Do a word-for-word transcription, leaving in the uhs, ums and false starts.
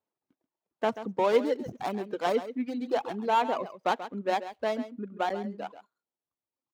Das Gebäude ist eine dreiflügelige Anlage aus Back- und Werkstein mit Walmdach.